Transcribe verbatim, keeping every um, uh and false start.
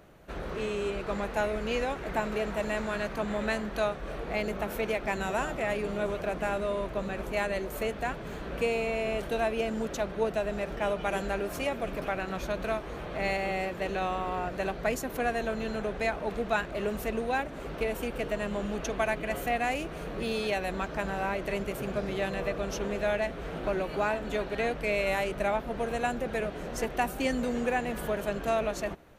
Y como Estados Unidos, también tenemos en estos momentos en esta feria Canadá, que hay un nuevo tratado comercial, el CETA, que todavía hay mucha cuota de mercado para Andalucía, porque para nosotros eh, de, los, de los países fuera de la Unión Europea ocupa el once lugar, quiere decir que tenemos mucho para crecer ahí, y además Canadá hay treinta y cinco millones de consumidores, con lo cual yo creo que hay trabajo por delante, pero se está haciendo un gran esfuerzo en todos los sectores.